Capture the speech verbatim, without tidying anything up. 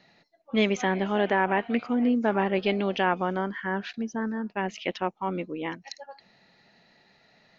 نویسنده‌ها را دعوت می‌کنیم و برای نوجوانان حرف می‌زنند و از کتاب‌ها می‌گویند.